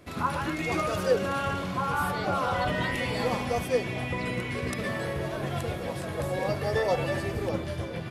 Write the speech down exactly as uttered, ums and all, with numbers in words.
Café.